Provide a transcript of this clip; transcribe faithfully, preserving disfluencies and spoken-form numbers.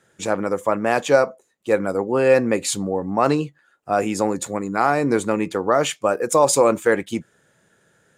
Just have another fun matchup, get another win, make some more money. Uh, he's only twenty-nine. There's no need to rush, but it's also unfair to keep